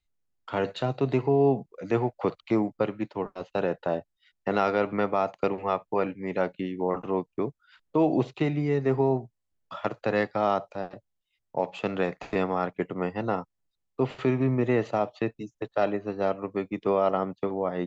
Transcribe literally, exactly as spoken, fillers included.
खर्चा तो देखो, देखो खुद के ऊपर भी थोड़ा सा रहता है है ना। अगर मैं बात करूँ आपको अलमीरा की, वार्डरोब जो, तो उसके लिए देखो हर तरह का आता है, ऑप्शन रहते हैं मार्केट में, है ना। तो फिर भी मेरे हिसाब से तीस से चालीस हजार रुपए की तो आराम से वो आएगी।